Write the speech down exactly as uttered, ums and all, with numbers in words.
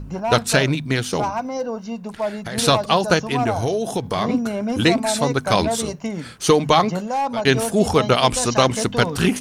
Dat zei niet meer zo. Hij zat altijd in de hoge bank, links van de kansel. Zo'n bank waarin vroeger de Amsterdamse